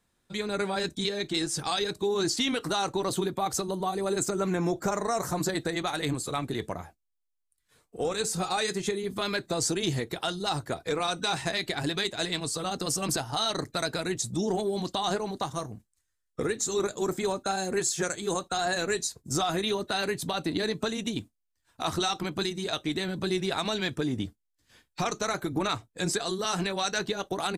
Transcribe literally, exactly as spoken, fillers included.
ने रिवायत की है कि इस आयत को, इसी मिक़दार को रसूल पाक सल्लल्लाहु अलैहि वसल्लम ने मुकर्रर खम्से तैयबा अलैहिस्सलाम के लिए पढ़ा है। और इस आयत शरीफा में तसरीह है कि अल्लाह का इरादा है कि अहले बैत अलैहिस्सलातु वस्सलाम से हर तरह का रिज्स दूर हो, वो मुताहिर और मुतहहर हो। रिज्स उर्फी होता है, रिज्स शरई होता है, रिज्स ज़ाहिरी होता है, रिज्स बातिनी, यानी पलीदी, अखलाक में पलीदी, अकीदे में पलीदी, अमल में पलीदी, हर तरह के गुनाह, इनसे अल्लाह ने वादा किया कुरान